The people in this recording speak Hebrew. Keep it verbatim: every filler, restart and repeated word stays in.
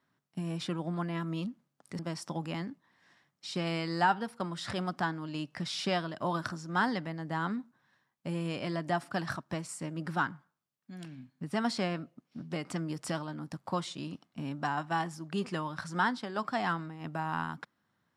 של הורמוני המין ואסטרוגן, שלאו דווקא מושכים אותנו להיקשר לאורך הזמן לבן אדם, אלא דווקא לחפש מגוון. Mm. וזה מה שבעצם יוצר לנו את הקושי באהבה הזוגית לאורך זמן, שלא קיים ב...